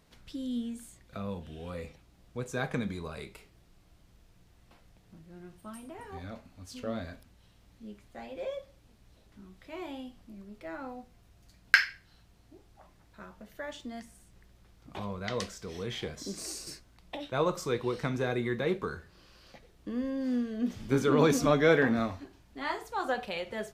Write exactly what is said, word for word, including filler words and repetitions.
Peas. Oh boy. What's that going to be like? We're going to find out. Yep, let's try it. You excited? Okay, here we go. Pop of freshness. Oh, that looks delicious. That looks like what comes out of your diaper. Mmm. Does it really smell good or no? Nah, it smells okay. It does